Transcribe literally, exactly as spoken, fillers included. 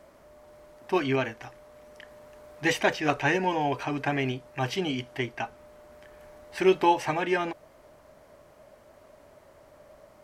と言われた。弟子たちは食べ物を買うために町に行っていた。するとサマリアの